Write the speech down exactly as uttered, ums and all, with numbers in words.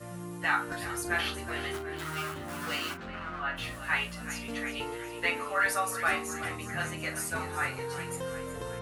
that person, especially women, doing way much high intensity training, then cortisol spikes, and because it gets so high, it takes